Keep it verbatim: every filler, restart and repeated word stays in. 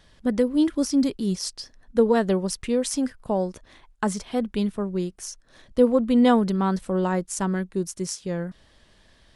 But the wind was in the east, the weather was piercing cold, as it had been for weeks. There would be no demand for light summer goods this year.